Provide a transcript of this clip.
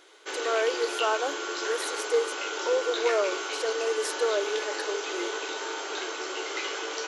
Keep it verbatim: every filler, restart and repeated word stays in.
Tomorrow your father and your sisters, all the world, shall know the story you have told me.